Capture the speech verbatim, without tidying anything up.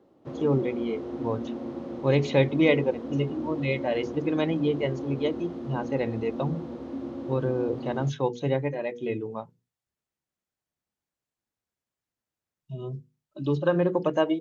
की ऑलरेडी है वॉच, और एक शर्ट भी ऐड कर रखी, लेकिन वो लेट आ रही है, इसलिए फिर मैंने ये कैंसिल किया कि यहाँ से रहने देता हूँ और क्या नाम शॉप से जाके डायरेक्ट ले लूंगा। हाँ, दूसरा मेरे को पता भी